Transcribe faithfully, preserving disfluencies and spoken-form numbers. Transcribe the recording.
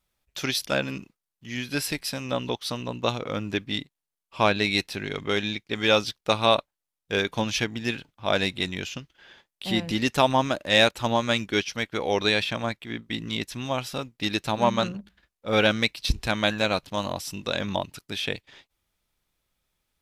turistlerin yüzde sekseninden doksanından daha önde bir hale getiriyor. Böylelikle birazcık daha e, konuşabilir hale geliyorsun. Ki Evet. dili tamamen, eğer tamamen göçmek ve orada yaşamak gibi bir niyetin varsa, dili Hı tamamen hı. öğrenmek için temeller atman aslında en mantıklı şey.